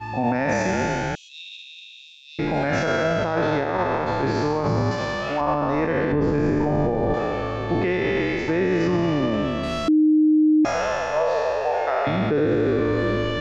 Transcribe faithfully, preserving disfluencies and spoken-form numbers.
Comece, comece a avaliar a pessoa com a maneira que você se comporta. Porque às vezes